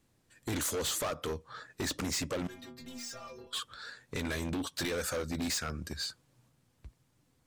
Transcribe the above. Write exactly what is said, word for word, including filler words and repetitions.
El fosfato es principalmente utilizados en la industria de fertilizantes.